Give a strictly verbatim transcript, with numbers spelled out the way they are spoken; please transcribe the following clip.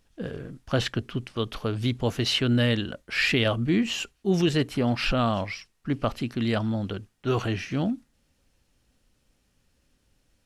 euh, presque toute votre vie professionnelle chez Airbus, où vous étiez en charge plus particulièrement de deux régions.